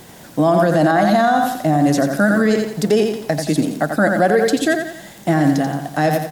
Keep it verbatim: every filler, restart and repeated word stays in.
longer than I have, and is our current re- debate, excuse me, our current rhetoric teacher. And uh, I've